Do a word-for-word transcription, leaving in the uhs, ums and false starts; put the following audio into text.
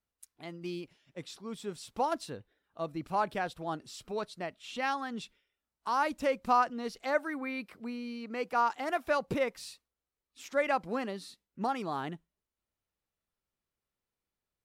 and the exclusive sponsor of the Podcast One Sportsnet Challenge. I take part in this every week. We make our N F L picks, straight up winners, money line.